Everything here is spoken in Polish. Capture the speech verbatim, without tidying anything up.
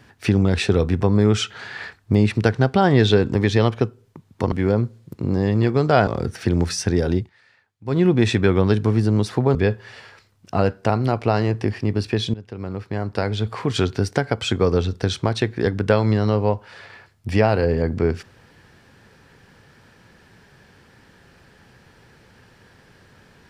filmu, jak się robi, bo my już mieliśmy tak na planie, że no wiesz, ja na przykład porobiłem, nie oglądałem filmów i seriali, bo nie lubię siebie oglądać, bo widzę mnóstwo błędów. Ale tam na planie tych Niebezpiecznych Dżentelmenów miałem tak, że kurczę, że to jest taka przygoda, że też Maciek jakby dał mi na nowo wiarę jakby.